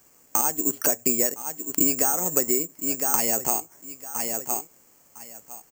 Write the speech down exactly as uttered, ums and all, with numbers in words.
आज उसका टीजर आज ग्यारह बजे आया था आया था आया था